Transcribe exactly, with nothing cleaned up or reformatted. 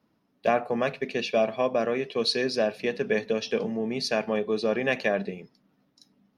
در کمک به کشورها برای توسعه ظرفیت بهداشت عمومی سرمایه‌گذاری نکردهایم.